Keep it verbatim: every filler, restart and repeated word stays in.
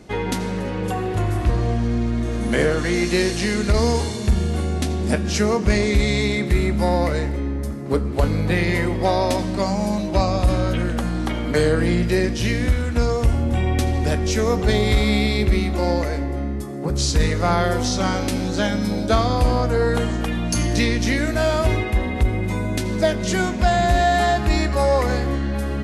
Mary, did you know that your baby boy would one day walk on water? Mary, did you know that your baby boy would save our sons and daughters? Did you know that your baby boy